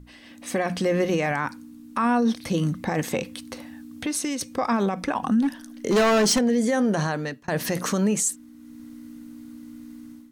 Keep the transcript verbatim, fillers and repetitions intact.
för att leverera allting perfekt, precis på alla plan. Jag känner igen det här med perfektionist.